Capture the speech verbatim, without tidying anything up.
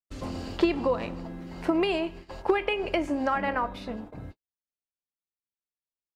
Keep going. For me, quitting is not an option.